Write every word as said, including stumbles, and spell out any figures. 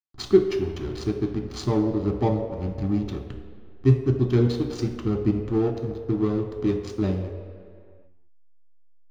Scriptural Joseph had been sold as a bondman into Egypt. This little Joseph seemed to have been brought into the world to be a slave.